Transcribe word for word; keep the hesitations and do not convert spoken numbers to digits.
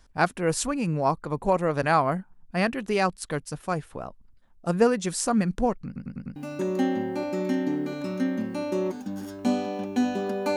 After a swinging walk of a quarter of an hour, I entered the outskirts of Fifewell, a village of some importance.